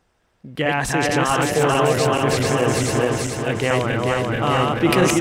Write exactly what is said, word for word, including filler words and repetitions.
Gas is not four dollars a gallon because